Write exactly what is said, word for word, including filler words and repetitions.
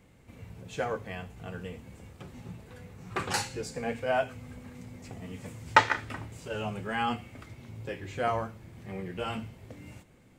the shower pan underneath. Disconnect that, and you can set it on the ground, take your shower, and when you're done,